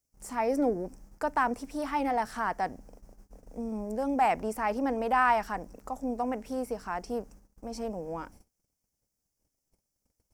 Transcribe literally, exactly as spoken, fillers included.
ไซส์หนูก็ตามที่พี่ให้นั่นแหละค่ะแต่เรื่องแบบดีไซน์ที่มันไม่ได้อะค่ะก็คงต้องเป็นพี่สิคะที่ไม่ใช่หนูอะ